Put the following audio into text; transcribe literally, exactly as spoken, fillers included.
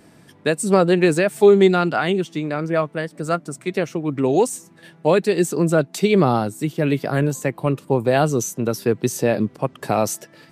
Letztes Mal sind wir sehr fulminant eingestiegen, da haben Sie auch gleich gesagt, das geht ja schon gut los. Heute ist unser Thema sicherlich eines der kontroversesten, das wir bisher im Podcast